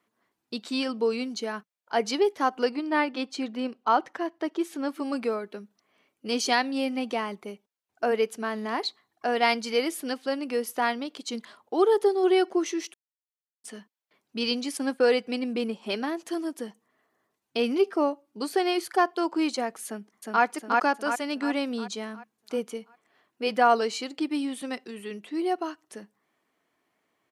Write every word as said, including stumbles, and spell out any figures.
İki yıl boyunca acı ve tatlı günler geçirdiğim alt kattaki sınıfımı gördüm. Neşem yerine geldi. Öğretmenler, öğrencileri sınıflarını göstermek için oradan oraya koşuştu. Birinci sınıf öğretmenim beni hemen tanıdı. "Enrico, bu sene üst katta okuyacaksın. Artık bu katta seni göremeyeceğim," dedi. Vedalaşır gibi yüzüme üzüntüyle baktı.